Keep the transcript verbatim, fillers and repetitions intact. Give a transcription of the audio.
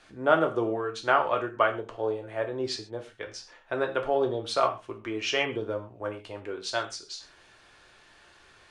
none of the words now uttered by Napoleon had any significance, and that Napoleon himself would be ashamed of them when he came to his senses.